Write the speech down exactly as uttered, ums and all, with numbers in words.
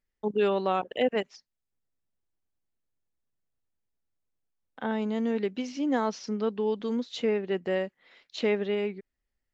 oluyorlar. Evet. Aynen öyle. Biz yine aslında doğduğumuz çevrede, çevreye